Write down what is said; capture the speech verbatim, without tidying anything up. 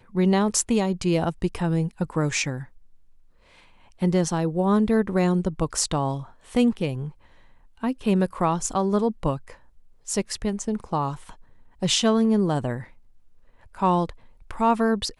renounced the idea of becoming a grocer. And as I wandered round the bookstall, thinking, I came across a little book, sixpence in cloth, a shilling in leather, called Proverbs